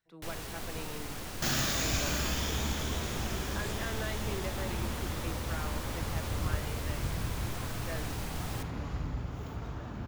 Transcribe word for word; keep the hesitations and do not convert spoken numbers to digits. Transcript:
to what is happening in and, and I think the heading should be proud of the type of money that, that